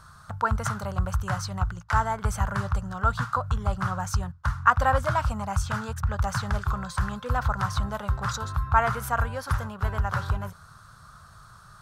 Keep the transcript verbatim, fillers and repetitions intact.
puentes entre la investigación aplicada, el desarrollo tecnológico y la innovación, a través de la generación y explotación del conocimiento y la formación de recursos para el desarrollo sostenible de las regiones.